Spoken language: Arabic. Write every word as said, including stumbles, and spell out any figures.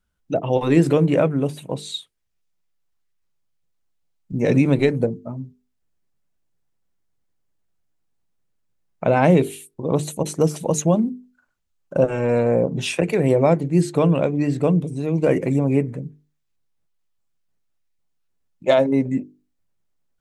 لا، هو دايز جون دي قبل لاست اوف اس. دي قديمه جدا، فاهم. انا عارف لاست اوف اس لاست اوف اس واحد. آه مش فاكر هي بعد دايز جون ولا قبل دايز جون، بس دي قديمه جدا. يعني دي